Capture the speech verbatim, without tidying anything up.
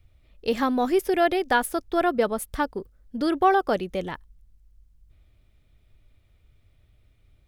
ଏହା ମହୀଶୂରରେ ଦାସତ୍ୱର ବ୍ୟବସ୍ଥାକୁ ଦୁର୍ବଳ କରିଦେଲା ।